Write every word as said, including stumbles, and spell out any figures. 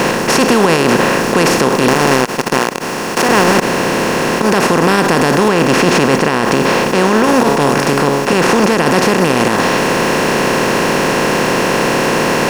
CityWave, questo il sarà un'onda formata da due edifici vetrati e un lungo portico che fungerà da cerniera.